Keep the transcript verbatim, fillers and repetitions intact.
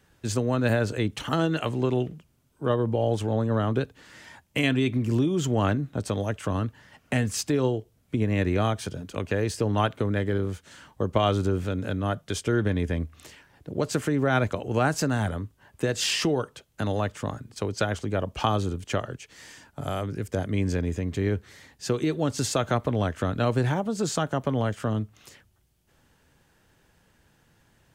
is the one that has a ton of little rubber balls rolling around it. And you can lose one, that's an electron, and still be an antioxidant, okay? Still not go negative or positive and, and not disturb anything. What's a free radical? Well, that's an atom that's short an electron. So it's actually got a positive charge, uh, if that means anything to you. So it wants to suck up an electron. Now, if it happens to suck up an electron